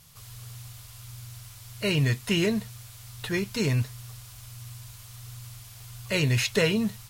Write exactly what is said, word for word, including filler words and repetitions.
Ene teen, twee teen. Ene steen,